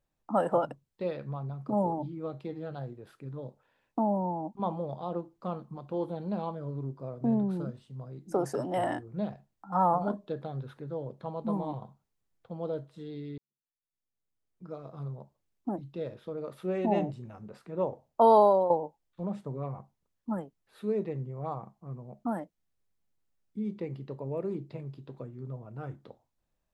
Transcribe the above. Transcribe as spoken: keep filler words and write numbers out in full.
あっはいはい。て、まあなんかこううん。言い訳じゃないですけど、うん。まあもう歩かん、まあ、当然ね、雨が降るから面倒くうん。さいし、まあいそうですよいかといね。うね、思っはてたんですけど、たまい。うん。たま友達があのはい。いて、それがスウェーデンうん。人なんですけど、おー。その人がはい。スウェーデンにはあのはい。いい天気とか悪い天気とかいうのがないと。